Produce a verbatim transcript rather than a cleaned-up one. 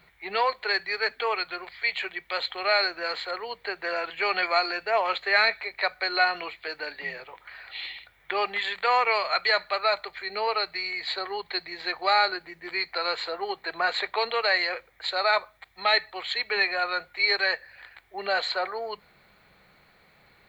Inoltre è direttore dell'ufficio di pastorale della salute della regione Valle d'Aosta e anche cappellano ospedaliero. Don Isidoro, abbiamo parlato finora di salute diseguale, di diritto alla salute, ma secondo lei sarà mai possibile garantire una salute